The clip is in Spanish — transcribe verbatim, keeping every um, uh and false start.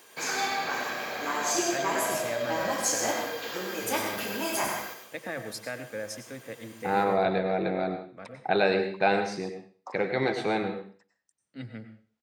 Deja de buscar el pedacito y te, y te Ah, vale, vale, vale. ¿vale? A la distancia. Creo que me suena. Ujú.